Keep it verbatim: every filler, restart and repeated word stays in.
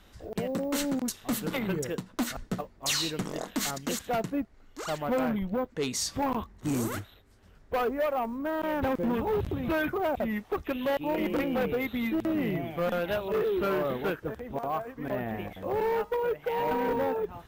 Oh shit! I'm gonna mix it. Holy what? Peace. Fuck you. But you're a man. That was holy crap. You fucking let me bring my baby's name. Bro, that was so sick. Fuck man. Oh my god.